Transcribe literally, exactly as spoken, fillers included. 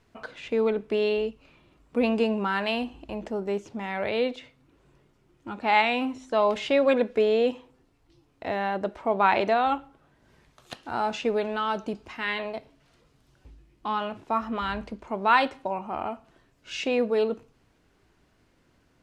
She will be bringing money into this marriage. Okay, so she will be uh, the provider. Uh, she will not depend on Fahman to provide for her. She will